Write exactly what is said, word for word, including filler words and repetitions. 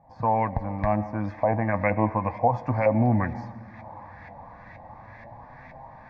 swords and lances fighting a battle for the horse to have movements.